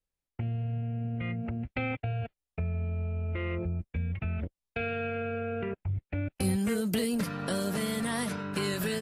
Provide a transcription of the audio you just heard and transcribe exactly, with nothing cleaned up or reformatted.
In the blink of an eye, every